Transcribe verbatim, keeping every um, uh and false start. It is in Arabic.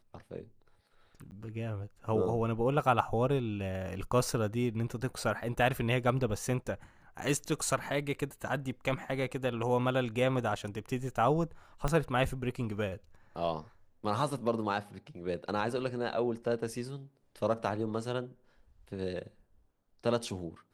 حرفيا. جامد. هو اه هو انا بقول لك على حوار ال- الكسره دي، ان انت تكسر ح- انت عارف ان هي جامده، بس انت عايز تكسر حاجه كده، تعدي بكام حاجه كده اللي هو ملل جامد عشان تبتدي تتعود. حصلت معايا في بريكنج باد. اه ما انا حصلت برضو معايا في بريكنج باد. انا عايز اقول لك ان انا اول ثلاثة سيزون اتفرجت عليهم مثلا في ثلاث شهور.